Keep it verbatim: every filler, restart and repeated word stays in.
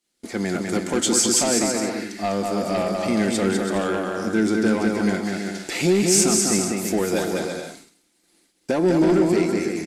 coming up. The Portrait Society of uh, painters are, are, there's a deadline coming up. Paint something for that. That will motivate you.